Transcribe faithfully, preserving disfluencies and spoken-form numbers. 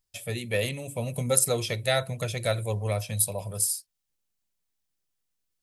فريق بعينه، فممكن بس لو شجعت ممكن اشجع ليفربول عشان صلاح بس.